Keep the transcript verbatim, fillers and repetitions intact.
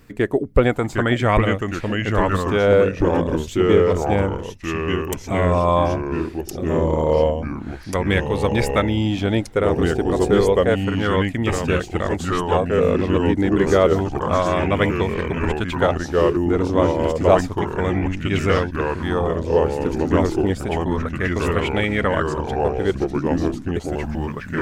jako úplně ten samý žánr. Ten samý žánr. Prostě vlastně velmi jako zaměstnaný ženy, která prostě pracuje v velké firmě v velkém městě, která musí stát na dva týdny brigádu a na venkov jako poštěčka, kde rozváží prostě zásoby kolem jezer, takovýho prostě v tom městečku, taky jako strašný relax a překvapivě